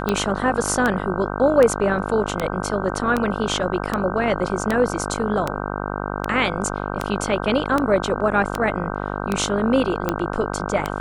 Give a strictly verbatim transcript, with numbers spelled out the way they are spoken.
You shall have a son who will always be unfortunate until the time when he shall become aware that his nose is too long. And, if you take any umbrage at what I threaten, you shall immediately be put to death.